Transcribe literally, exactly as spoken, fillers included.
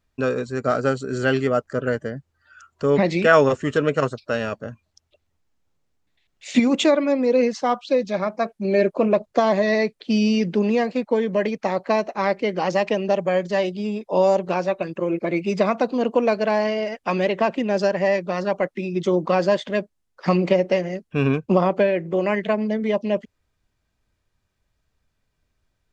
जैसे Gaza Israel की बात कर रहे थे, तो हाँ जी। क्या होगा फ्यूचर में, क्या हो सकता है यहाँ पे? फ्यूचर में मेरे हिसाब से जहां तक मेरे को लगता है कि दुनिया की कोई बड़ी ताकत आके गाजा के अंदर बैठ जाएगी और गाजा कंट्रोल करेगी। जहां तक मेरे को लग रहा है अमेरिका की नजर है गाजा पट्टी, जो गाजा स्ट्रिप हम कहते हैं, हम्म। वहां पे डोनाल्ड ट्रम्प ने भी अपने